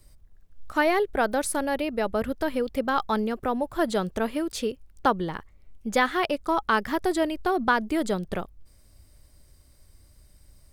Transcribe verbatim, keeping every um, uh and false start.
ଖୟାଲ୍ ପ୍ରଦର୍ଶନରେ ବ୍ୟବହୃତ ହେଉଥିବା ଅନ୍ୟ ପ୍ରମୁଖ ଯନ୍ତ୍ର ହେଉଛି ତବ୍‌ଲା, ଯାହା ଏକ ଆଘାତ ଜନିତ ବାଦ୍ୟଯନ୍ତ୍ର ।